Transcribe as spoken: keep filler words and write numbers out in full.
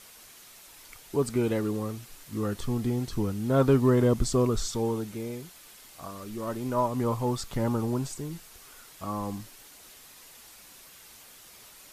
What's good, everyone? You are tuned in to another great episode of Soul of the Game. Uh, you already know I'm your host, Cameron Winston. Um,